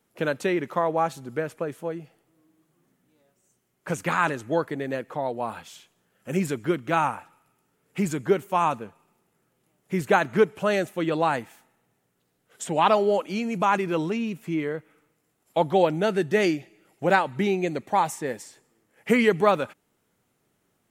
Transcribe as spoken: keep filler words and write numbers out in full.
Can I tell you the car wash is the best place for you? Because God is working in that car wash. And he's a good God. He's a good father. He's got good plans for your life. So I don't want anybody to leave here or go another day without being in the process. Hear your brother.